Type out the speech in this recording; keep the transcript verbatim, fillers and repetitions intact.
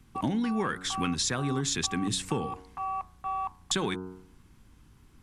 only works when the cellular system is full. So it